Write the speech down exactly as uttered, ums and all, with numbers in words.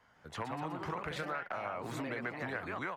전문 프로페셔널 아, 웃음 매매꾼이 아니고요.